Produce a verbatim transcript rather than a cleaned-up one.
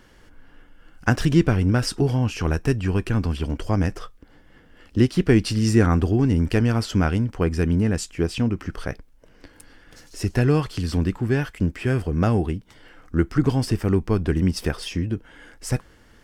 Intrigué par une masse orange sur la tête du requin d'environ trois mètres, l'équipe a utilisé un drone et une caméra sous-marine pour examiner la situation de plus près. C'est alors qu'ils ont découvert qu'une pieuvre maori, le plus grand céphalopode de l'hémisphère sud,